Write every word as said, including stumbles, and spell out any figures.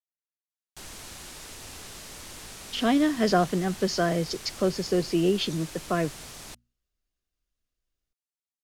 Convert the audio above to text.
China has often emphasized its close association with the Five